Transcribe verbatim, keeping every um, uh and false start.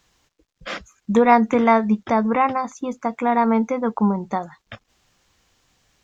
Durante la dictadura nazi está claramente documentada.